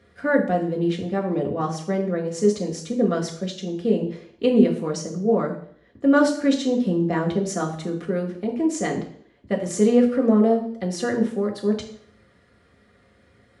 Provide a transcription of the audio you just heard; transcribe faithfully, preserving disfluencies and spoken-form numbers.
incurred by the Venetian government whilst rendering assistance to the Most Christian King in the aforesaid war, the Most Christian King bound himself to approve and consent that the city of Cremona and certain forts were to